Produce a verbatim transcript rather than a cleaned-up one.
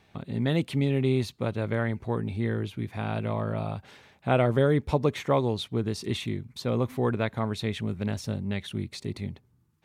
in many communities, but uh, very important here as we've had our uh, had our very public struggles with this issue. So I look forward to that conversation with Vanessa next week. Stay tuned.